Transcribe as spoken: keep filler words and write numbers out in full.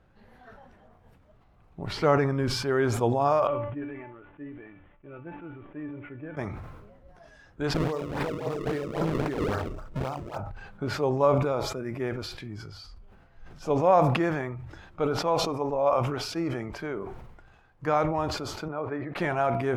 We're starting a new series, The Law of Giving and Receiving. You know, this is a season for giving. This is where we want to be a giver, not one who so loved us that he gave us Jesus. It's the law of giving, but it's also the law of receiving too. God wants us to know that you can't outgive